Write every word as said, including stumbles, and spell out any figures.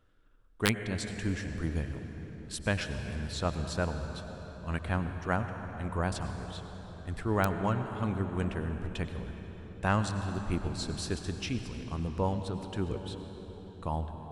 Great destitution prevailed, especially in the southern settlements, on account of drought and grasshoppers, and throughout one hungered winter in particular, thousands of the people subsisted chiefly on the bulbs of the tulips, called